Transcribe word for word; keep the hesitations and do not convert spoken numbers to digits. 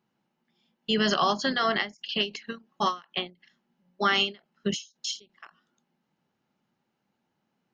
He was also known as Cai Tung Hua and Huayne Pushchika.